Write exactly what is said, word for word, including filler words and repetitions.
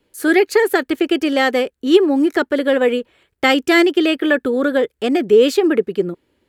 സുരക്ഷാ സർട്ടിഫിക്കറ്റ് ഇല്ലാതെ ഈ മുങ്ങിക്കപ്പലുകൾ വഴി ടൈറ്റാനിക്കിലേക്കുള്ള ടൂറുകൾ എന്നെ ദേഷ്യം പിടിപ്പിക്കുന്നു.